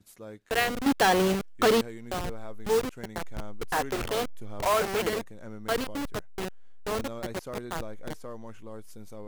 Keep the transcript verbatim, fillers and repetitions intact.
primary तालीम करीब और मिडिल